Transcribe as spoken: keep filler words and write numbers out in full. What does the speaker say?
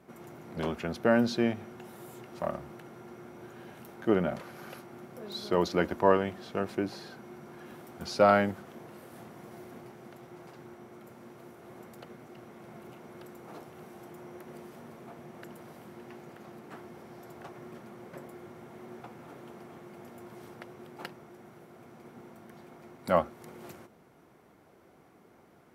Little transparency, fine, good enough. So select the poly surface, assign, no.